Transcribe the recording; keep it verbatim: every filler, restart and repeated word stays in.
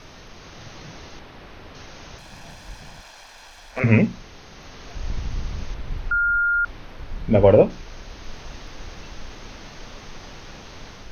Ujú. ¿De acuerdo?